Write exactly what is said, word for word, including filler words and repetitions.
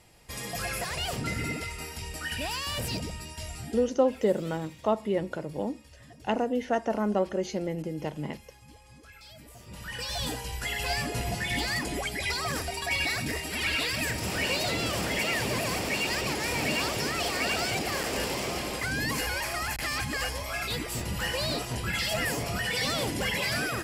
L'ús del terme còpia en carbó ha revifat arran del creixement d'Internet.